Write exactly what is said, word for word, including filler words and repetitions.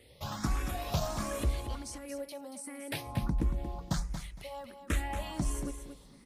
Let me show you what you're missing. Paradise.